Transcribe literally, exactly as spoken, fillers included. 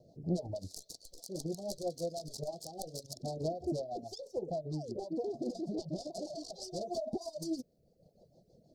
human. If you might have been on the black island and call that uh,